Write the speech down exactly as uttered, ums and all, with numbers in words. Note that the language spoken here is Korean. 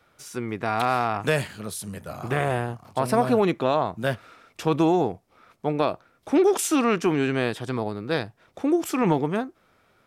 습니다. 네, 그렇습니다. 네. 아, 생각해 보니까 네. 저도 뭔가 콩국수를 좀 요즘에 자주 먹었는데 콩국수를 먹으면